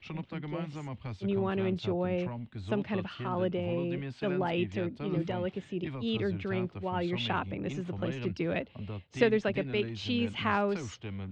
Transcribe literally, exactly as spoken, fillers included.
and you want to enjoy some kind of holiday delight or, you know, delicacy to eat or drink while you're shopping, this is the place to do it. So there's like a big cheese house